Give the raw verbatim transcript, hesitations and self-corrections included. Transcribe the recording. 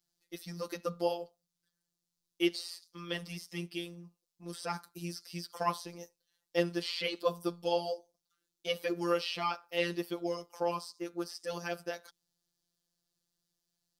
if you look at the ball, it's Mendy's thinking, Musaka, he's he's crossing it, and the shape of the ball, if it were a shot and if it were a cross, it would still have that